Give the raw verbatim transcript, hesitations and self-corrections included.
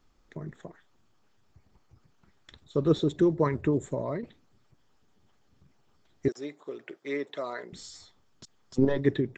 zero point five. So this is two point two five is equal to A times negative